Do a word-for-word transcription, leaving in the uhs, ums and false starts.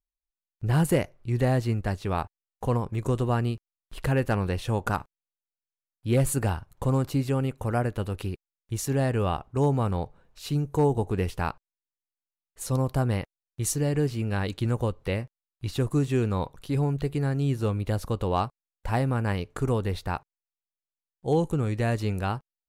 なぜユダヤ人たちはこの御言葉に惹かれたのでしょうか。イエスがこの地上に来られたとき、イスラエルはローマの侵攻国でした。そのため、イスラエル人が生き残って、衣食住の基本的なニーズを満たすことは絶え間ない苦労でした。多くのユダヤ人が